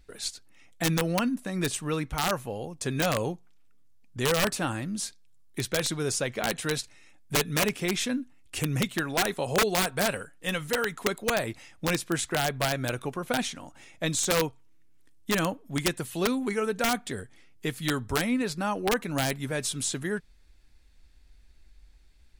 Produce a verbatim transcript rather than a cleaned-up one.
And the one thing that's really powerful to know, there are times, especially with a psychiatrist, that medication can make your life a whole lot better in a very quick way when it's prescribed by a medical professional. And so, you know, we get the flu, we go to the doctor. If your brain is not working right, you've had some severe